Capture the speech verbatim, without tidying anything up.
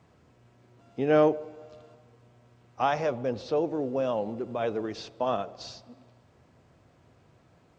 You know, I have been so overwhelmed by the response